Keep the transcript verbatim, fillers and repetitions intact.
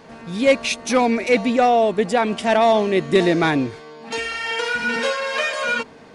یک جمعه بیا به جمکران دل من.